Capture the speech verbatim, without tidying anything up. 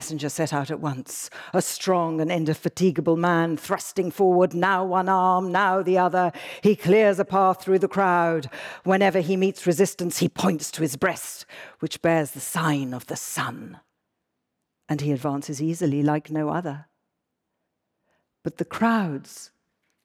messenger set out at once, a strong and indefatigable man, thrusting forward now one arm, now the other. He clears a path through the crowd. Whenever he meets resistance, he points to his breast, which bears the sign of the sun. And he advances easily like no other. But the crowds